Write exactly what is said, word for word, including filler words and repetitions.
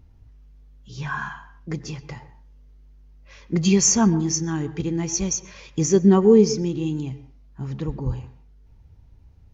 Я где-то, где сам не знаю, переносясь из одного измерения в другое.